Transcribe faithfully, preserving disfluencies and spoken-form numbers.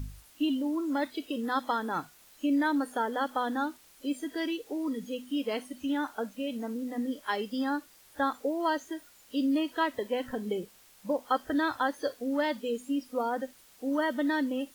कि लून मर्च किन्ना पाना, किन्ना मसाला पाना। इस करी हून जेह्की रैसपियां अग्गे नमीं नमीं आई दियां तां ओह् अस इन्ने घट्ट गै खंदे। बो अपना अस उ'ऐ देसी सुआद उ'ऐ बनाने